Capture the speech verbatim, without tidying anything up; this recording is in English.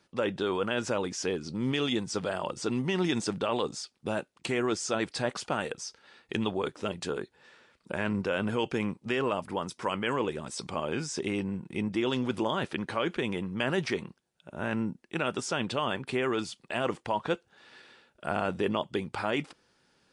they do. And as Ali says, millions of hours and millions of dollars that carers save taxpayers in the work they do. And and helping their loved ones primarily, I suppose, in, in dealing with life, in coping, in managing. And, you know, at the same time, carers out of pocket, uh, they're not being paid.